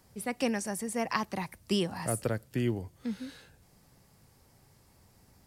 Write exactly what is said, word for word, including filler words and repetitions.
Esa que nos hace ser atractivas. Atractivo. Uh-huh.